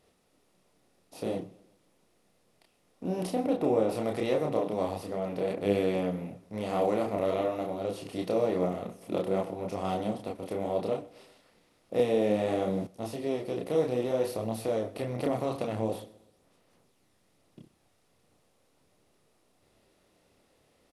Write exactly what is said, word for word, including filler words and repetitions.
Sí. Mm, Siempre tuve, o sea, me crié con tortugas básicamente. Eh, mis abuelos me regalaron una cuando era chiquito y bueno, la tuvimos por muchos años, después tuvimos otra. Eh, así que, que- creo que te diría eso, no sé, ¿qué, qué más cosas tenés vos?